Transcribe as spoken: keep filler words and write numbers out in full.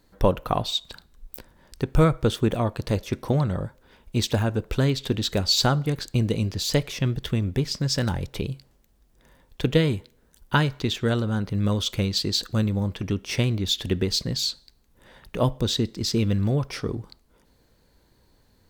podcast. The purpose with Architecture Corner is to have a place to discuss subjects in the intersection between business and I T. Today, I T is relevant in most cases when you want to do changes to the business. The opposite is even more true.